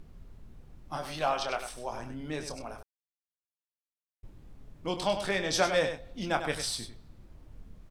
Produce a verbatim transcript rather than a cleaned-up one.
Un village à la fois, une maison à la fois. Notre entrée n'est jamais inaperçue.